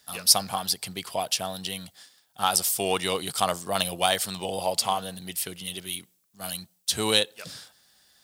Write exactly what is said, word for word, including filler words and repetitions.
Um, yep. Sometimes it can be quite challenging. Uh, as a forward, you're you're kind of running away from the ball the whole time. Then in the midfield, you need to be running to it. Yep.